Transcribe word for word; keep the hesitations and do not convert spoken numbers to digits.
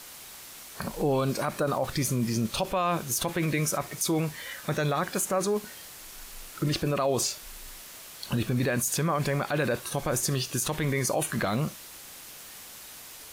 und habe dann auch diesen, diesen Topper, das Topping-Dings abgezogen und dann lag das da so und ich bin raus. Und ich bin wieder ins Zimmer und denke mir, Alter, der Topper ist ziemlich, das Topping-Ding ist aufgegangen.